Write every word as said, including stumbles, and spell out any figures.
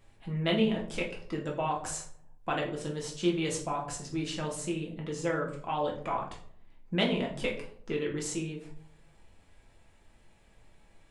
and many a kick did the box, but it was a mischievous box, as we shall see, and deserved all it got. Many a kick did it receive.